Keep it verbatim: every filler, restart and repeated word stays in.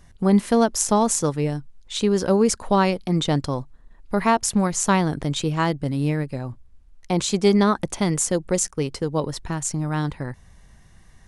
When Philip saw Sylvia, she was always quiet and gentle, perhaps more silent than she had been a year ago, and she did not attend so briskly to what was passing around her.